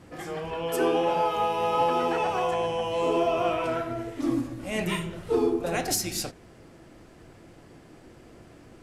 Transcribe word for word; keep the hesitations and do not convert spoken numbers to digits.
Andy, can I just say something?